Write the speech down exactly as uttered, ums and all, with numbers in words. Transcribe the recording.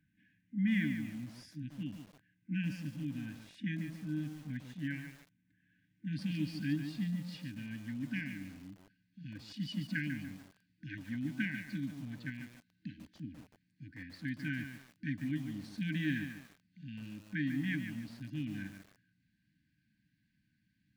灭亡时候，那时候的先知何西阿，那时候神兴起了犹大王啊西西家王，把犹大这个国家保住了。OK， 所以在北国以色列呃被灭亡的时候呢，